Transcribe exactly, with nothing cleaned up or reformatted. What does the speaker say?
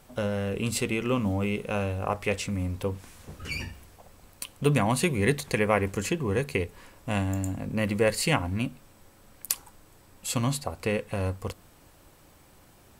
eh, inserirlo noi eh, a piacimento. Dobbiamo seguire tutte le varie procedure che eh, nei diversi anni sono state eh, portate.